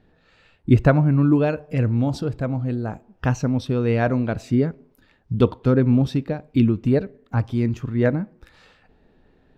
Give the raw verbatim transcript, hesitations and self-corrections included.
Y estamos en un lugar hermoso, estamos en la Casa Museo de Aaron García, doctor en música y luthier, aquí en Churriana.